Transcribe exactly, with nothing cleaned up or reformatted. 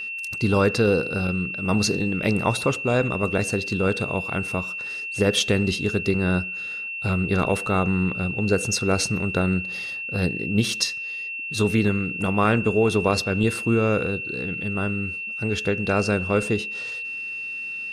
die Leute, ähm, man muss in einem engen Austausch bleiben, aber gleichzeitig die Leute auch einfach selbstständig ihre Dinge, ähm, ihre Aufgaben ähm, umsetzen zu lassen und dann äh, nicht so wie in einem normalen Büro, so war es bei mir früher äh, in, in meinem Angestellten-Dasein häufig,